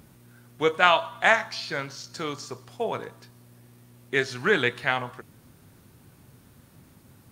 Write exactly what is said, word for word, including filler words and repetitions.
without actions to support it is really counterproductive.